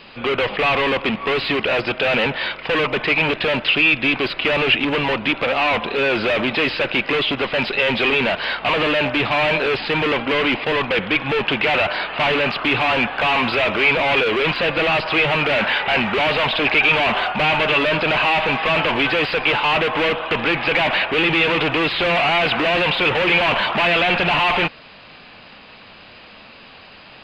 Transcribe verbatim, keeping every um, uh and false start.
Good, a flower roll up in pursuit as the turn in, followed by taking the turn three deep is Kianush. Even more deeper out is uh, Vijay Saki, close to the fence Angelina. Another length behind is Symbol of Glory, followed by Big Move Together. Five lengths behind comes uh, Green Olive. Inside the last three hundred, and Blossom still kicking on by about a length and a half in front of Vijay Saki. Hard at work to bridge the gap. Will he be able to do so as Blossom still holding on by a length and a half in